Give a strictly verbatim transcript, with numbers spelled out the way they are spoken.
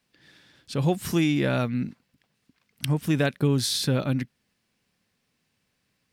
So hopefully, um, hopefully that goes uh, under